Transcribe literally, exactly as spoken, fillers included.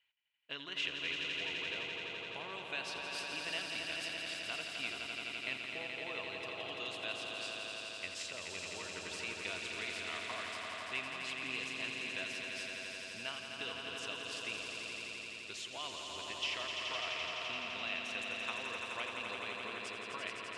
Elisha made the poor widow borrow vessels, even empty vessels, not a few, and pour oil into all those vessels. And so, in order to receive God's grace in our hearts, they must be as empty vessels, not filled with self-esteem. The swallow, with its sharp cry and keen glance, has the power of frightening away birds of prey.